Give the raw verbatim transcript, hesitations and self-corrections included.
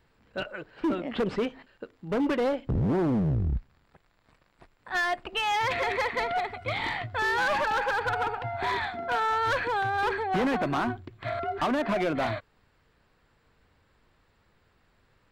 ಕ್ಷಮಿಸಿ, ಬಂದ್ಬಿಡೆ. ಏನಾಯ್ತಮ್ಮ? ಅವನ್ಯಾಕೆ ಹಾಗೆ ಹೇಳ್ದ?